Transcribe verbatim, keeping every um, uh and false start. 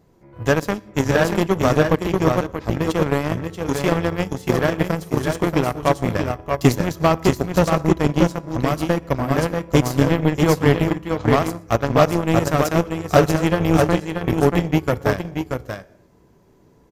दरअसल इजराइल के जो गाजा पट्टी के ऊपर हमले चल रहे हैं, उसी हमले में इजराइल डिफेंस फोर्सेस को एक लैपटॉप मिला है, जिसमें इस बात के पुख्ता सबूत हैं कि हमास का एक कमांडर, एक सीनियर मिलिट्री ऑपरेटिव हमास आतंकवादी होने के साथ साथ अल जजीरा न्यूज में रिपोर्टिंग भी करता है।